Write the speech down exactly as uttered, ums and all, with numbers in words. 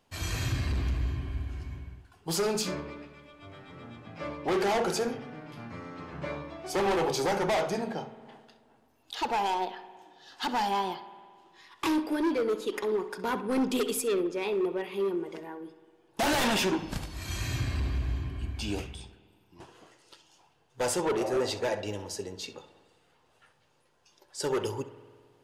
Musulunci wai ka hauka ce ne saboda mace za ka ba addininka? Haba yaya, haba yaya, ai ko ni da nake kanwarka babu wanda ya isa yin jayin na bar hanyar Madarawi. Bana yi mashiru. Idiot. Ba saboda ita zan shiga addinin musulunci ba, saboda